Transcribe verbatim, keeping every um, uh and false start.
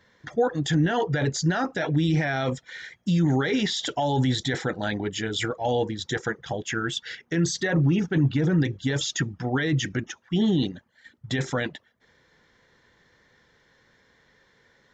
Important to note that it's not that we have erased all of these different languages or all of these different cultures. Instead, we've been given the gifts to bridge between different